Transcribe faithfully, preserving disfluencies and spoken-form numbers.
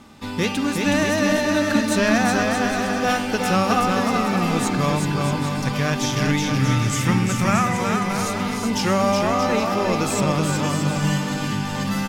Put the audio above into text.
It was then I could tell that the time was come to catch dreams from the clouds and try for the sun.